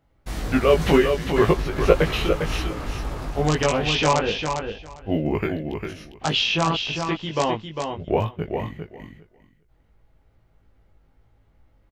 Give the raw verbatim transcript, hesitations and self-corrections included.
Dude, I'm playing, bro. Oh my god, I shot it. Shot it. What? I shot the sticky bomb. Why? Why?